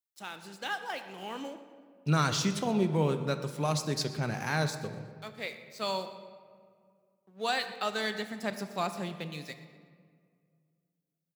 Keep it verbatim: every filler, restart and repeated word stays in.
times. Is that like normal? Nah, she told me, bro, that the floss sticks are kind of ass though. Okay, so what other different types of floss have you been using?